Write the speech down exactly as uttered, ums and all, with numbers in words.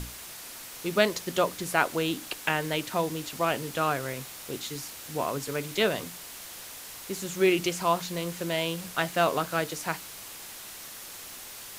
We went to the doctors that week and they told me to write in a diary, which is what I was already doing. This was really disheartening for me. I felt like I just had